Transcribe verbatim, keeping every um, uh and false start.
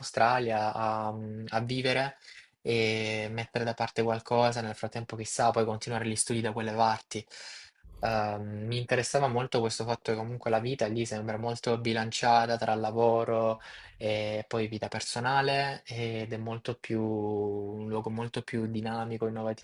Australia a, a vivere e mettere da parte qualcosa, nel frattempo chissà, poi continuare gli studi da quelle parti. Ehm, mi interessava molto questo fatto che comunque la vita lì sembra molto bilanciata tra lavoro e poi vita personale ed è molto più un luogo molto più dinamico, innovativo.